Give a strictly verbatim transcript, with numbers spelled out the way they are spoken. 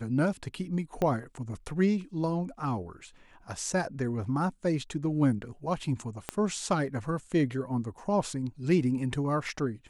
enough to keep me quiet for the three long hours I sat there with my face to the window, watching for the first sight of her figure on the crossing leading into our street.